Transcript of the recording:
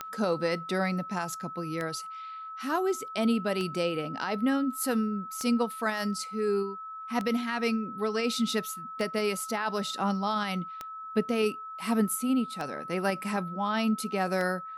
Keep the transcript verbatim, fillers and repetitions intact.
COVID during the past couple of years, how is anybody dating? I've known some single friends who have been having relationships that they established online, but they haven't seen each other. They like have wine together